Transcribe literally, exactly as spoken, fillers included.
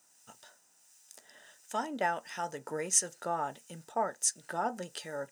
Find out how the grace of God imparts godly character